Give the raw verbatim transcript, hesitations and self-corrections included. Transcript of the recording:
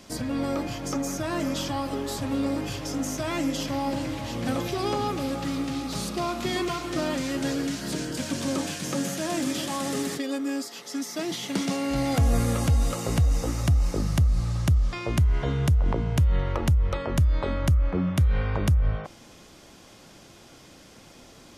Similar sensation, similar sensation. Now you're maybe stuck in my brain, and it's a typical sensation. Feeling this sensational.